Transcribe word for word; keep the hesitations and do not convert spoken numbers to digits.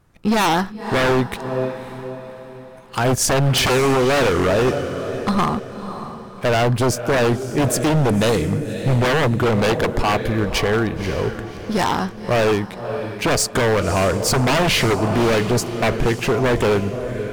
Yeah. Like, I send Cheryl a letter, right? Uh-huh. And I'm just like, it's in the name. You know I'm going to make a popular cherry joke. Yeah. Like, just going hard. So my shirt would be like just a picture, like a